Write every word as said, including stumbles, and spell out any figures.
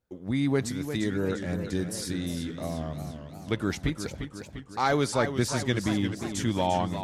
We went to the we theater to the and did see um, Licorice Pizza. I was like, this is going to be too long.